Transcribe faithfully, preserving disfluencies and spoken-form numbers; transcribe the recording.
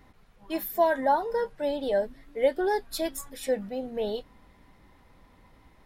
If for longer period, regular checks should be made.